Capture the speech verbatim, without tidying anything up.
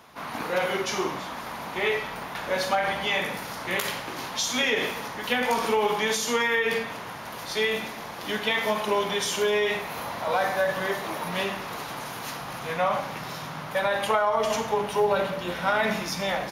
Whatever you choose. Okay? That's my beginning. Okay? Sleeve. You can control this way. See? You can control this way. I like that grip with me. You know? And I try always to control like behind his hands.